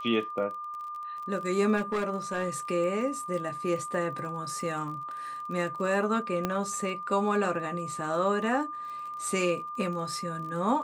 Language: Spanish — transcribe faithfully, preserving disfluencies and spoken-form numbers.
fiestas. Lo que yo me acuerdo, ¿sabes qué es? De la fiesta de promoción. Me acuerdo que no sé cómo la organizadora se emocionó